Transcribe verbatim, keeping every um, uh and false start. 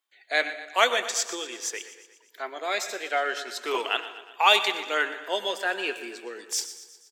Um, I went to school, you see, and when I studied Irish in school, oh, I didn't learn almost any of these words.